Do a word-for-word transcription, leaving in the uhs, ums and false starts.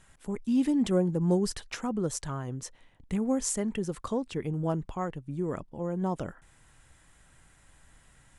For even during the most troublous times, there were centers of culture in one part of Europe or another.